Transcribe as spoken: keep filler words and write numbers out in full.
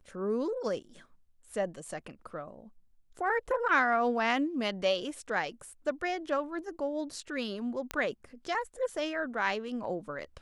"Truly," said the second crow, "for tomorrow when midday strikes, the bridge over the gold stream will break just as they are driving over it."